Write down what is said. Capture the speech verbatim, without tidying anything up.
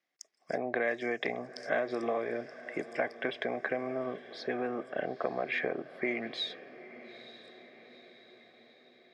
When graduating as a lawyer, he practiced in criminal, civil, and commercial fields.